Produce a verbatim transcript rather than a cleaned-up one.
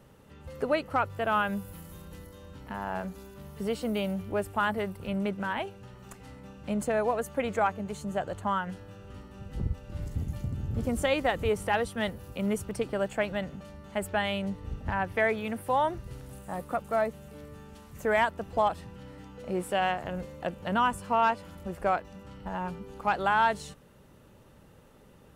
The wheat crop that I'm uh, positioned in was planted in mid-May into what was pretty dry conditions at the time. You can see that the establishment in this particular treatment has been uh, very uniform. Uh, crop growth throughout the plot is uh, a, a, a nice height. We've got uh, quite large